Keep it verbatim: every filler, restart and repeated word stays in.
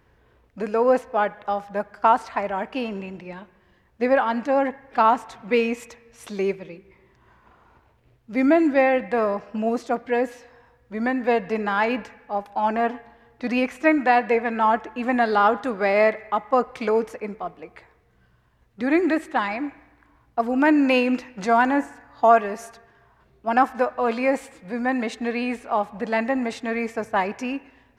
the lowest part of the caste hierarchy in India. They were under caste-based slavery. Women were the most oppressed. Women were denied of honor to the extent that they were not even allowed to wear upper clothes in public. During this time, a woman named Johannes Horst, one of the earliest women missionaries of the London Missionary Society,